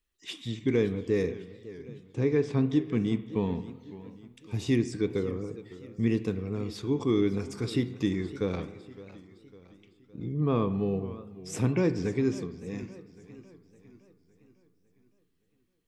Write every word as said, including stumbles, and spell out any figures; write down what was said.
しちじぐらいまで、大概さんじゅっぷんにいっぽん走る姿が見れたのがな、すごく懐かしいっていうか、今はもうサンライズだけですもんね。